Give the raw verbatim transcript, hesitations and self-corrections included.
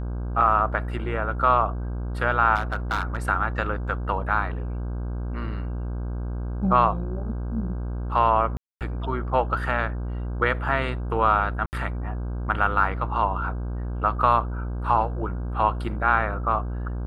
อ่าแบคทีเรียแล้วก็เชื้อราต่างๆไม่สามารถเจริญเติบโตได้เลย อืม อืก็มพอถึงผู้บริโภคก็แค่เวฟให้ตัวน้ำแข็งเนี่ยมันละลายก็พอครับ แล้วก็พออุ่นพอกินได้แล้วก็